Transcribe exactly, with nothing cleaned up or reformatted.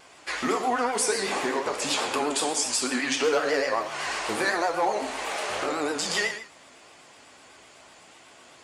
Le rouleau, ça y est, il est reparti dans l'autre sens, il se dirige de l'arrière vers l'avant. Euh, Didier